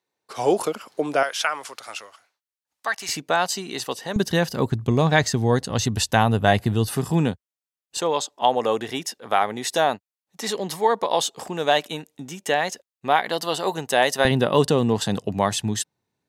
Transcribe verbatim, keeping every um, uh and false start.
hoger om daar samen voor te gaan zorgen. Participatie is wat hem betreft ook het belangrijkste woord als je bestaande wijken wilt vergroenen. Zoals Almelo de Riet, waar we nu staan. Het is ontworpen als groene wijk in die tijd, maar dat was ook een tijd waarin de auto nog zijn opmars moest.